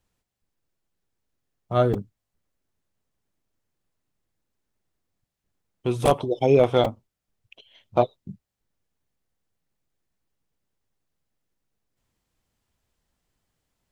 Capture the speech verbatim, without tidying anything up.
ايوه بالظبط، دي حقيقة فعلا. طب